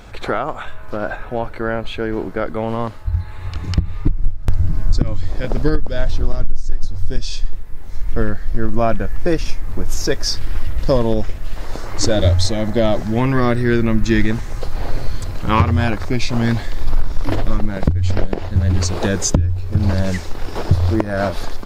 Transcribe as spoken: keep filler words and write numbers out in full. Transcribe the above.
trout, but walk around, show you what we got going on. So at the Burt Bass, you're allowed to six with fish, or you're allowed to fish with six total setups. So I've got one rod here that I'm jigging, an automatic fisherman, automatic fisherman, and then just a dead stick. And then we have